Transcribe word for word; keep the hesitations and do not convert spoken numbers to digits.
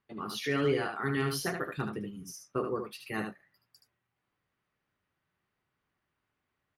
and Australia are now separate companies but work together.